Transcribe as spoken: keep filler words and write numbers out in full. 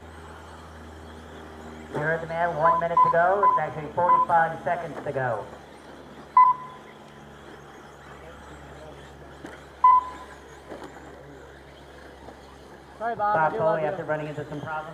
You heard the man, one minute to go. It's actually forty-five seconds to go. Sorry, Bob. Stop, Cole. After running into some problems.